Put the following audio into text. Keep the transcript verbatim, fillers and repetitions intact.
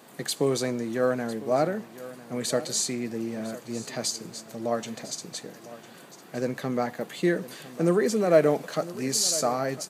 exposing the urinary bladder, and we start to see the, uh, the intestines, the large intestines here. I then come back up here, and the reason that I don't cut these sides